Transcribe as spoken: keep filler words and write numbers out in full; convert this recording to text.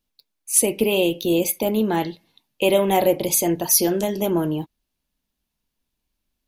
Se cree que este animal era una representación del demonio.